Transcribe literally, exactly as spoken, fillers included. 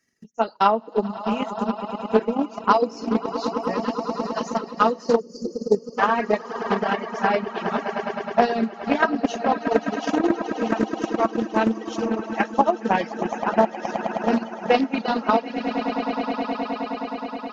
Ich soll auch um diesen Berufsausflug, das Auto zu tragen an deine Teilnehmer. Ähm, wir haben gesprochen über die Schule, wir haben gesprochen, wann die Schule erfolgreich ist, aber ähm, wenn wir dann auch